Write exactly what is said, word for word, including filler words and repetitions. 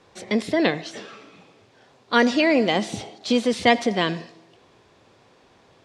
and sinners." On hearing this, Jesus said to them,